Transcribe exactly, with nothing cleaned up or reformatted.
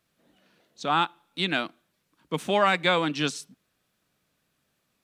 So I, you know, before I go and just